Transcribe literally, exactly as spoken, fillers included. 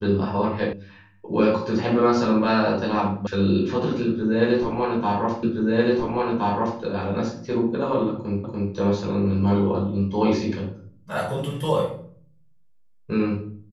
بيبقى حوار حلو. وكنت بتحب مثلا بقى تلعب في فترة الابتدائية ديت عموما، اتعرفت الابتدائية ديت عموما اتعرفت على ناس كتير وكده، ولا كنت كنت مثلا من النوع اللي هو الانطوائي سيكا؟ أنا كنت انطوائي.